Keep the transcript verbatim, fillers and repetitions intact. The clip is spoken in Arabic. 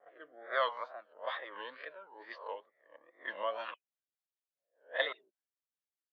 يقعد مثلا واحد يومين كده ويجي يصطاد، يعني يتمرن.